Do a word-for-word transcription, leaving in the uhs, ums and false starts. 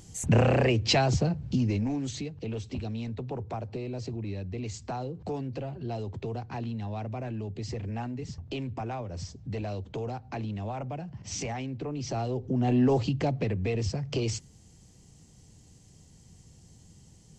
rechaza y denuncia el hostigamiento por parte de la seguridad del Estado contra la doctora Alina Bárbara López Hernández. En palabras de la doctora Alina Bárbara, se ha entronizado una lógica perversa que es